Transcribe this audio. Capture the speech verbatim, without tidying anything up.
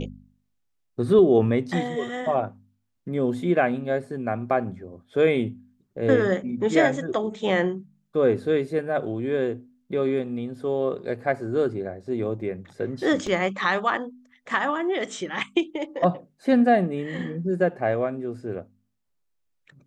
可是我没记错的呃，话，纽西兰应该是南半球，所以，诶，对，你你既然是，现在是冬天，对，所以现在五月、六月，您说呃开始热起来是有点神奇。热起来，台湾台湾热起来。哦。现在您您是在台湾就是了。